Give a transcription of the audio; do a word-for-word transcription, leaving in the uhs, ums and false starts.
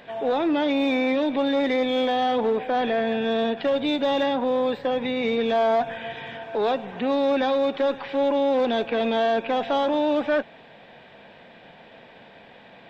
ومن يضلل الله فلن تجد له سبيلا ودوا لو تكفرون كما كفروا